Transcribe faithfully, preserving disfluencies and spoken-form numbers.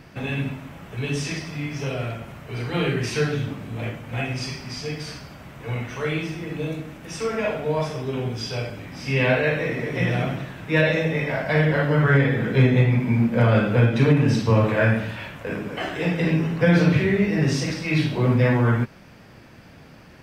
And then the mid sixties uh, was a really resurgent, like nineteen sixty-six. It went crazy, and then it sort of got lost a little in the seventies. Yeah, it, it, yeah. Yeah, and, and I, I remember in, in uh, doing this book, I, in, in, there was a period in the sixties when there were